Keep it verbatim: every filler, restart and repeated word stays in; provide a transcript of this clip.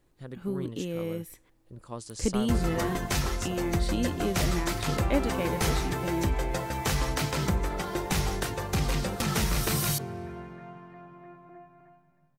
had a greenish color and caused a silent Khadijah, and she is an actual educator, so she's been